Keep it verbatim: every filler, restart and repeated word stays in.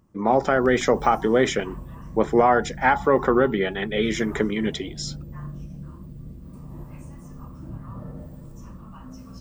a multiracial population with large Afro-Caribbean and Asian communities.